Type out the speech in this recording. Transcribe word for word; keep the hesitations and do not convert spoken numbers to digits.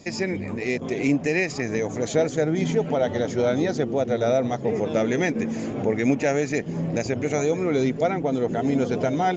Tienen este, intereses de ofrecer servicios para que la ciudadanía se pueda trasladar más confortablemente, porque muchas veces las empresas de ómnibus le disparan cuando los caminos están mal.